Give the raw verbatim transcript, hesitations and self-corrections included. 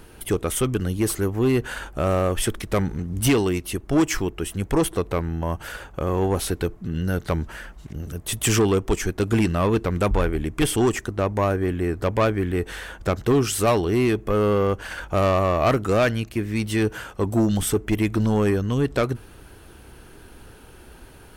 Особенно если вы э, все-таки там делаете почву, то есть не просто там э, у вас это там тяжелая почва, это глина, а вы там добавили песочка, добавили, добавили там тоже золы, э, э, органики в виде гумуса, перегноя, ну и так далее.